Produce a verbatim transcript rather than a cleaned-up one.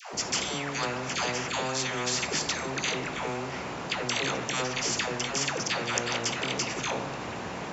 T one five four zero six two eight zero. Date of birth is seventeenth September nineteen eighty-four.